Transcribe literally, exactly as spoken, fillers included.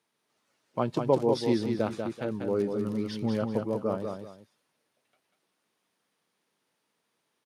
Faint o bobl sydd yn gallu penblwydd yn y mis mwyaf poblogaidd?